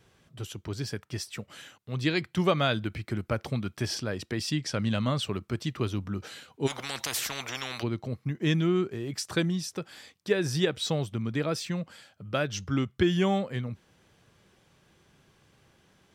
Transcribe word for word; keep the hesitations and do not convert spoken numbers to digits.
de se poser cette question. On dirait que tout va mal depuis que le patron de Tesla et SpaceX a mis la main sur le petit oiseau bleu. Augmentation du nombre de contenus haineux et extrémistes, quasi-absence de modération, badge bleu payant et non